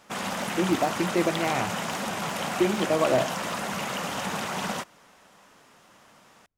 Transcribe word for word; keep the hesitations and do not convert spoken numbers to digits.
Tiếng gì ta? Tiếng Tây Ban Nha à? Tiếng người ta gọi là